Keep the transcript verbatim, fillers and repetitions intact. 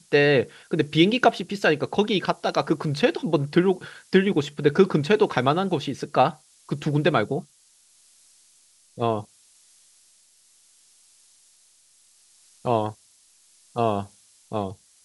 때 근데 비행기 값이 비싸니까 거기 갔다가 그 근처에도 한번 들르, 들리고 싶은데 그 근처에도 갈 만한 곳이 있을까? 그 두 군데 말고? 어, 어, 어, 어.